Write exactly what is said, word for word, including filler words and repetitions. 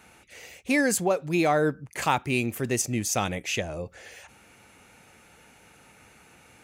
Here's what we are copying for this new Sonic show.